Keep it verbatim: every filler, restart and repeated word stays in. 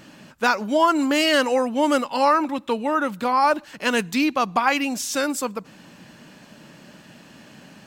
that one man or woman armed with the Word of God and a deep abiding sense of the